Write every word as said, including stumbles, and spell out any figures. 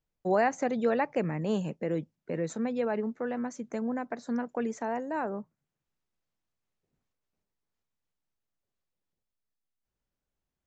Voy a ser yo la que maneje, pero, pero eso me llevaría a un problema si tengo una persona alcoholizada al lado.